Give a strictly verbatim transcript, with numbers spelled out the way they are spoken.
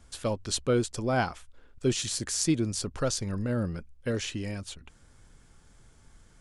felt disposed to laugh, though she succeeded in suppressing her merriment ere she answered.